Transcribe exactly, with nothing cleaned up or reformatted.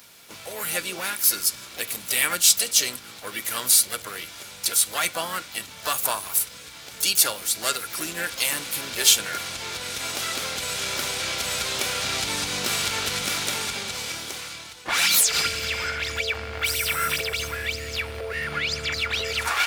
or heavy waxes that can damage stitching or become slippery. Just wipe on and buff off. Detailer's Leather Cleaner and Conditioner.